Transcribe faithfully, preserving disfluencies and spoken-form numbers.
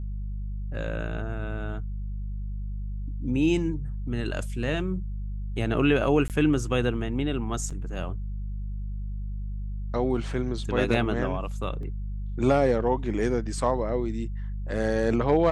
آه مين من الافلام، يعني قول لي اول فيلم سبايدر مان مين الممثل بتاعه؟ اول فيلم تبقى سبايدر جامد لو مان. عرفتها دي. لا يا راجل، ايه ده؟ دي صعبة قوي دي. آه اللي هو